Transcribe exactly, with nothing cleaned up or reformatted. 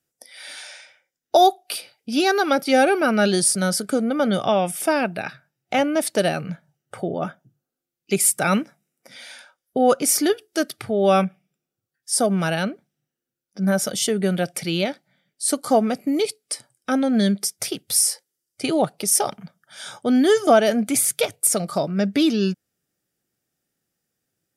Och genom att göra de analyserna så kunde man nu avfärda en efter en på listan. Och i slutet på sommaren, den här tjugohundratre, så kom ett nytt anonymt tips till Åkesson. Och nu var det en diskett som kom med bild.